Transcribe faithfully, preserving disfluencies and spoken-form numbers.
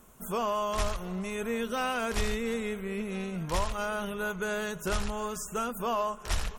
میری غریبی با اهل بیت مصطفی